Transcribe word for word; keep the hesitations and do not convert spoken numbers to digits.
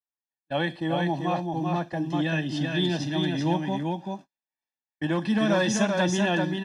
La vez que vamos más con más cantidad de disciplinas, si no me equivoco. Pero quiero agradecer también al